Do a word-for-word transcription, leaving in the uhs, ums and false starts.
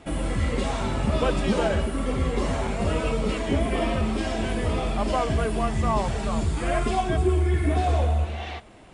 What G-Bag? I'll probably play one song. So.